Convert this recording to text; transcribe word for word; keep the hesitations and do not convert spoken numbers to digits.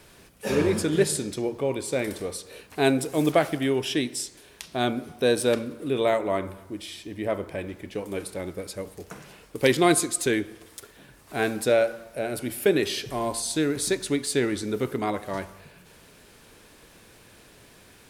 So we need to listen to what God is saying to us. And on the back of your sheets, um, there's um, a little outline, which if you have a pen, you could jot notes down if that's helpful. But page nine sixty-two, and uh, as we finish our seri- six-week series in the book of Malachi,